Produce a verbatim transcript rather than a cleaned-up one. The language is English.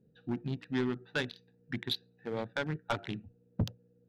would need to be replaced because they were very ugly.